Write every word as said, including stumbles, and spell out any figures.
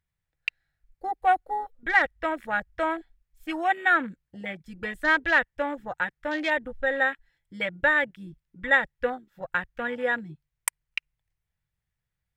Kukoku blaatɔ̃ vɔ atɔ̃ si wonam le dzigbezã blaatɔ̃ vɔ atɔ̃lia ɖuƒe la le bagi blaatɔ̃ vɔ atɔ̃lia me.